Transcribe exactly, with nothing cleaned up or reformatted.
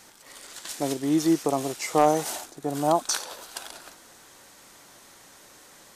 Not going to be easy, but I'm going to try to get them out.